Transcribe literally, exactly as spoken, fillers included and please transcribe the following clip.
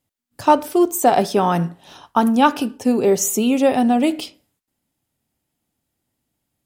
Cad phútsa a sheáin, an ngleacadh tú ar saoire in Oireag?